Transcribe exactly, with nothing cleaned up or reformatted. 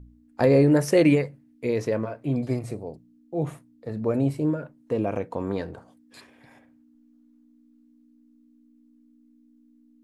Ahí hay una serie, eh, se llama Invincible. Uf, es buenísima, te la recomiendo.